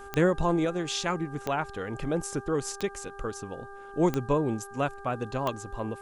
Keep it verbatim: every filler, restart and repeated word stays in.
Thereupon the others shouted with laughter and commenced to throw sticks at Percival, or the bones left by the dogs upon the